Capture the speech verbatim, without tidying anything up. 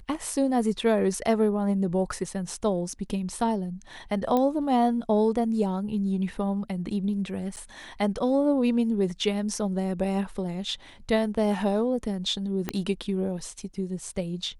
As soon as it rose, everyone in the boxes and stalls became silent, and all the men, old and young, in uniform and evening dress, and all the women with gems on their bare flesh, turned their whole attention with eager curiosity to the stage.